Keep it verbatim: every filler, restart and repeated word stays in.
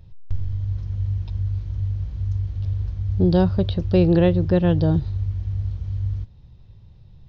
да хочу поиграть в города